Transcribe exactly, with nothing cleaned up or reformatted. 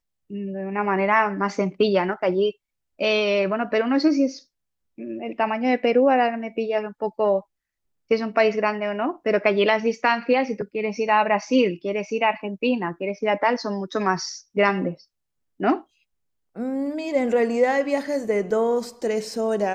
mm, de una manera más sencilla, ¿no? Que allí, eh, bueno, Perú no sé si es mm, el tamaño de Perú, ahora me pillas un poco si es un país grande o no, pero que allí las distancias, si tú quieres ir a Brasil, quieres ir a Argentina, quieres ir a tal, son mucho más grandes, ¿no? Mm, Mira, en realidad hay viajes de dos, tres horas.